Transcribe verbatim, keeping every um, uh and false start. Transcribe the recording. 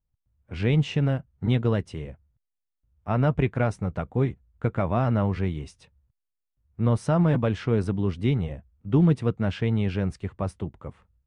Женщина не Галатея. Она прекрасна такой, какова она уже есть. Но самое большое заблуждение – думать в отношении женских поступков.